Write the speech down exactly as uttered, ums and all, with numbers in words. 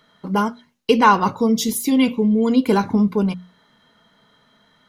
e dava concessioni ai comuni che la componevano.